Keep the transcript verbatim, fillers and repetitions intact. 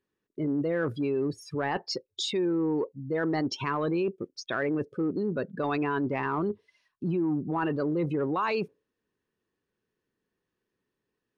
in their view, threat to their mentality, starting with Putin, but going on down. You wanted to live your life.